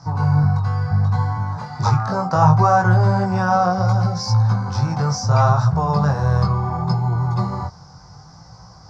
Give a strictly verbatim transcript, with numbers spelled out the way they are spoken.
de cantar guaranias, de dançar bolero.